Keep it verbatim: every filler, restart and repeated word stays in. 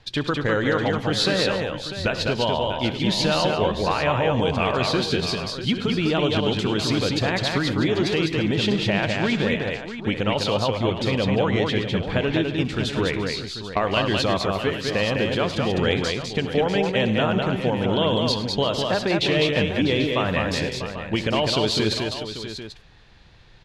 to prepare your home for sale. Best of all, if you sell or buy a home with our assistance, you could be eligible to receive a tax-free real estate commission cash rebate. We can also help you obtain a mortgage at competitive interest rates. Our lenders offer fixed and adjustable rates, conforming and non-conforming loans, plus F H A and V A financing. We can also assist